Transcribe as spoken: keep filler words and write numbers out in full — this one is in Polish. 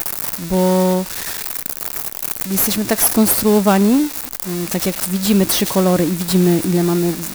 bo jesteśmy tak skonstruowani, tak jak widzimy trzy kolory i widzimy, ile mamy